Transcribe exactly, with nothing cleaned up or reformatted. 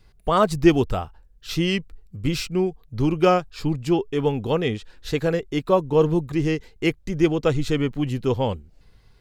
পাঁচ দেবতা, শিব, বিষ্ণু, দুর্গা, সূর্য এবং গণেশ সেখানে একক গর্ভগৃহে একটি দেবতা হিসেবে পূজিত হন।